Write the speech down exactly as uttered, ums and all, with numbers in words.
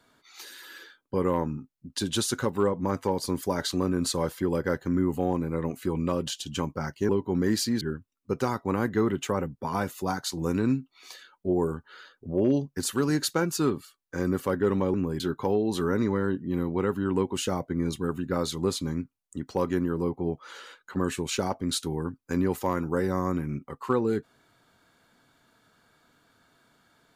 But um, to just to cover up my thoughts on flax linen, so I feel like I can move on and I don't feel nudged to jump back in. Local Macy's. But Doc, when I go to try to buy flax linen or wool, it's really expensive. And if I go to my laser Kohl's or anywhere, you know, whatever your local shopping is, wherever you guys are listening, you plug in your local commercial shopping store and you'll find rayon and acrylic.